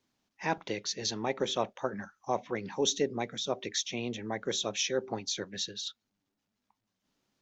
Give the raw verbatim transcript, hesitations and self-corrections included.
Apptix is a Microsoft partner, offering hosted Microsoft Exchange and Microsoft SharePoint services.